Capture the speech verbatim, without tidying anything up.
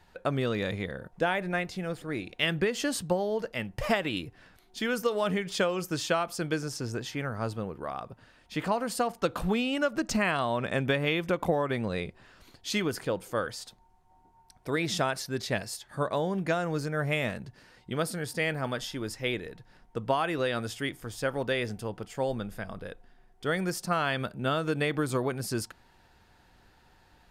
Amelia here. Died in nineteen oh three. Ambitious, bold, and petty. She was the one who chose the shops and businesses that she and her husband would rob. She called herself the queen of the town and behaved accordingly. She was killed first. Three shots to the chest. Her own gun was in her hand. You must understand how much she was hated. The body lay on the street for several days until a patrolman found it. During this time, none of the neighbors or witnesses...